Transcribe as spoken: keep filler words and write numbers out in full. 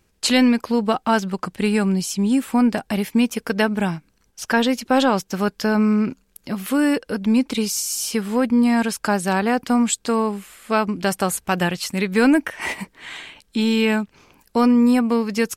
членами клуба «Азбука приемной семьи» фонда «Арифметика добра». Скажите, пожалуйста, вот эм, вы, Дмитрий, сегодня рассказали о том, что вам достался подарочный ребенок, и он не был в детском